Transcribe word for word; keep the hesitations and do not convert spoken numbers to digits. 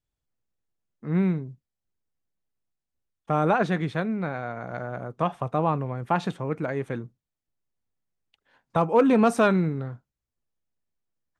امم فلا جاكي شان آه، تحفة طبعا، وما ينفعش تفوت له اي فيلم. طب قول لي مثلا.